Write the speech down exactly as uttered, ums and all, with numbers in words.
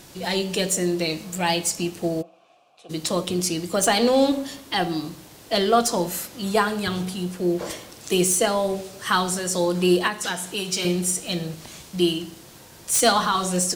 Are you getting the right people to be talking to you? Because I know um, a lot of young, young people, they sell houses or they act as agents and they sell houses to